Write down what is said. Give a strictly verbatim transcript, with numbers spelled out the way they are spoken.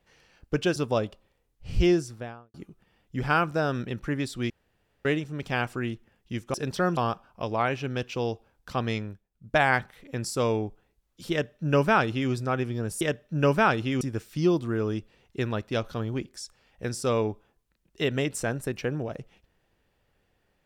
but just of like his value. You have them in previous week trading for McCaffrey. You've got in terms of Elijah Mitchell coming back, and so he had no value. He was not even going to see. He had no value. He would see the field really in like the upcoming weeks, and so it made sense. They traded him away.